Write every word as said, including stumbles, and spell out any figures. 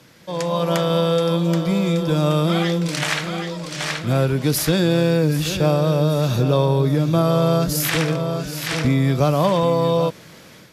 آرم دیدم نرگس شهلای مست بیقرار